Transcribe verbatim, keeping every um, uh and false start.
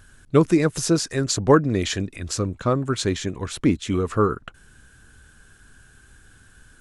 Note the emphasis and subordination in some conversation or speech you have heard.